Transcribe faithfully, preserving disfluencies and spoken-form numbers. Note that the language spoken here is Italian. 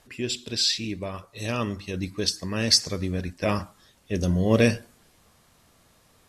Più espressiva e ampia di questa maestra di verità e d'amore?